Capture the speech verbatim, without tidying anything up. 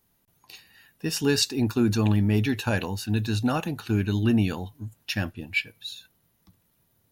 This list includes only major titles and it does not include lineal championships.